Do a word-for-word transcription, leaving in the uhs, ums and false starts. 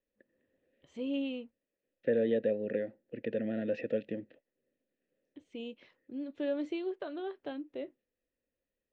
Sí, Pero ya te aburrió, porque tu hermana lo hacía todo el tiempo. sí, mm, pero me sigue gustando bastante.